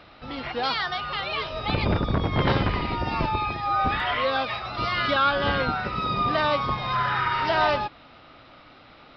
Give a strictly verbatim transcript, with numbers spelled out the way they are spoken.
历史啊！Yes, challenge, leg, leg.